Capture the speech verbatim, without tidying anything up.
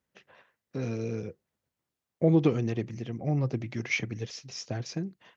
Eee, onu da önerebilirim. Onunla da bir görüşebilirsin istersen.